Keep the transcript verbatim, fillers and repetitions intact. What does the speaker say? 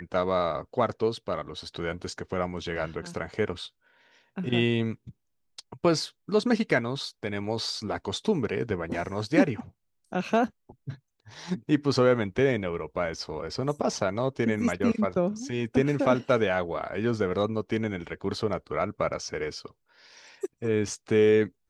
rentaba cuartos para los estudiantes que fuéramos llegando Ajá, extranjeros. ajá. Y pues los mexicanos tenemos la costumbre de bañarnos diario. Ajá. Y pues obviamente en Europa eso, eso no pasa, ¿no? Es Tienen mayor falta, distinto. sí, tienen falta de agua. Ellos de verdad no tienen el recurso natural para hacer eso. Este,